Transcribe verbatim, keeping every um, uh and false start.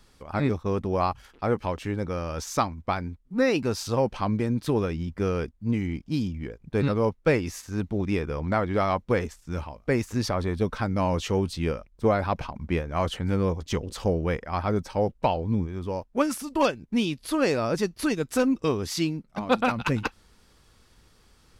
他有喝多啊，他就跑去那个上班。那个时候旁边坐了一个女议员，对，叫做贝斯布列德，我们待会就叫她贝斯好了。贝斯小姐就看到丘吉尔坐在她旁边，然后全身都有酒臭味，然后她就超暴怒的就说：“温斯顿，你醉了，而且醉得真恶心。”然后就这样被。